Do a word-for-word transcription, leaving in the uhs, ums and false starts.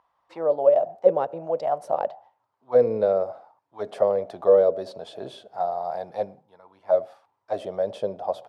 if you're a lawyer, there might be more downside. When uh, we're trying to grow our businesses, uh, and, and you know, we have, as you mentioned, hospitality